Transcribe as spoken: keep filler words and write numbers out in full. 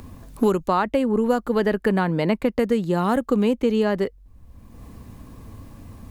ஒரு பாட்டை உருவாக்குவதற்கு நான் மெனக்கெட்டது யாருக்குமே தெரியாது.